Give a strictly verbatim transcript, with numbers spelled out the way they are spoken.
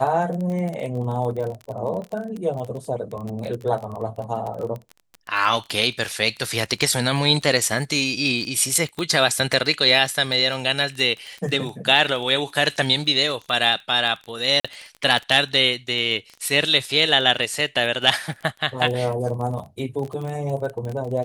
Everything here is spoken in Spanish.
carne en una olla las caraotas y en otro sartén el plátano, las tajadas, bro. Ah, ok, perfecto. Fíjate que suena muy interesante y, y, y sí se escucha bastante rico. Ya hasta me dieron ganas de, de buscarlo. Voy a buscar también videos para, para poder tratar de, de serle fiel a la receta, ¿verdad? Vale, vale, hermano. ¿Y tú qué me recomiendas ya